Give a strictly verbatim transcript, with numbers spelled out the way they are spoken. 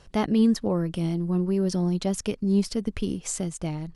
That means war again when we was only just getting used to the peace, says Dad.